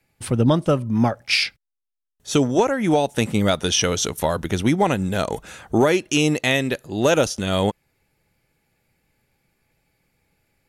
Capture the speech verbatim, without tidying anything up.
for the month of March. So what are you all thinking about this show so far? Because we want to know. Write in and let us know.